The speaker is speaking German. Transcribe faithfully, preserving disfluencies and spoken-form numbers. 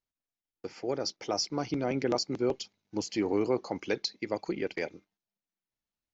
Bevor das Plasma hineingelassen wird, muss die Röhre komplett evakuiert werden.